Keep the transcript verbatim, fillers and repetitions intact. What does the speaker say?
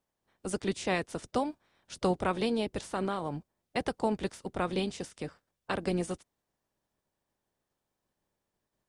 заключается в том, что управление персоналом – это комплекс управленческих, организационных,